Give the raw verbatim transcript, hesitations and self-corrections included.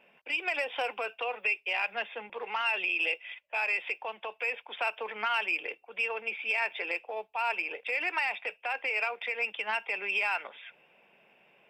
Primele sărbători de iarnă sunt brumaliile, care se contopesc cu saturnalile, cu dionisiacele, cu opalile. Cele mai așteptate erau cele închinate lui Janus.